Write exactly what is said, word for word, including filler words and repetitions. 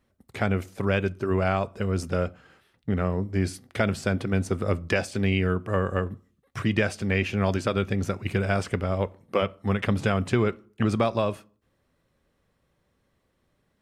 kind of threaded throughout. There was the, you know, these kind of sentiments of, of destiny or, or, or predestination and all these other things that we could ask about. But when it comes down to it, it was about love.